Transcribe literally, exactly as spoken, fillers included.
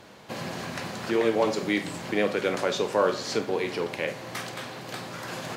The only ones that we've been able to identify so far is a simple H O K.